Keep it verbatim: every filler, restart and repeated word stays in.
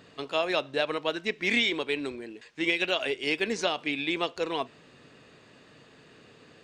ලංකාවේ අධ්‍යාපන පද්ධතිය පිරීම පෙන්නුම් වෙන්නේ. ඉතින් ඒකට ඒක නිසා අපි ඉල්ලීමක් කරනවා